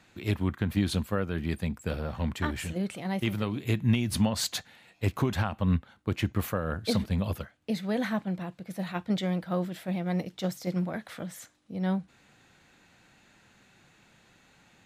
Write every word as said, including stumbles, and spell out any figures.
it would confuse them further, do you think, the home tuition? Absolutely. And I think even though it needs must, it could happen, but you'd prefer it, something other. It will happen, Pat, because it happened during COVID for him and it just didn't work for us, you know.